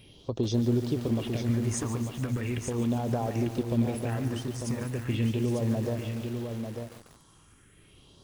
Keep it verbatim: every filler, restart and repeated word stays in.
په پېژندلو کې پرمختګ نه دي د بهیر په وینا د عدلیې کې په مرسته هم د ښځې څېره د پېژندلو وړ نه ده.